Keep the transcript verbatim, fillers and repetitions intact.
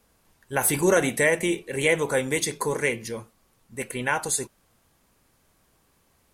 La figura di Teti rievoca invece Correggio, declinato secondo